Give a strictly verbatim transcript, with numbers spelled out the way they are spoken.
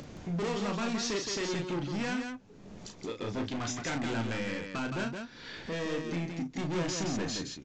μπρος να βάλει σε, σε λειτουργία, δοκιμαστικά μιλάμε πάντα, ε, τη, τη, τη διασύνδεση.